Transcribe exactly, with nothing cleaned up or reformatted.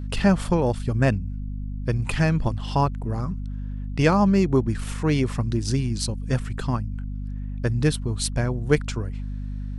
Careful of your men. Encamp on hard ground. The army will be free from disease of every kind, and this will spell victory.